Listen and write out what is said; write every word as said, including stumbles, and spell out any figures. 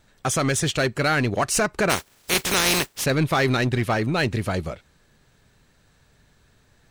असा message type करा आणि व्हॉट्सअप करा eight nine seven five nine three five nine three five वर.